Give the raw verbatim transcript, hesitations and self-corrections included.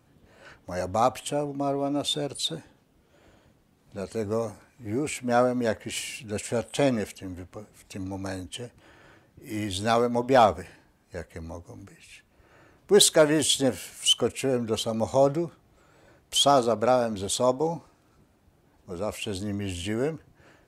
Moja babcia umarła na serce, dlatego już miałem jakieś doświadczenie w tym, w tym momencie i znałem objawy, jakie mogą być. Błyskawicznie wskoczyłem do samochodu, psa zabrałem ze sobą, bo zawsze z nim jeździłem,